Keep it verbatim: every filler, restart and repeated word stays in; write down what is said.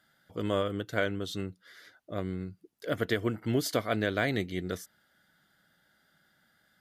immer mitteilen müssen, ähm, aber der Hund muss doch an der Leine gehen. Das